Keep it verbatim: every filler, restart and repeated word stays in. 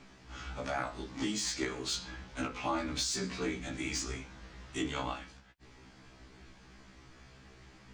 about these skills and applying them simply and easily in your life.